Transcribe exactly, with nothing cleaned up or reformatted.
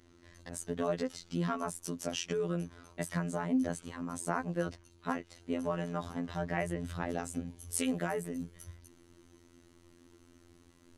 Das bedeutet, die Hamas zu zerstören. Es kann sein, dass die Hamas sagen wird, halt, wir wollen noch ein paar Geiseln freilassen. Zehn Geiseln.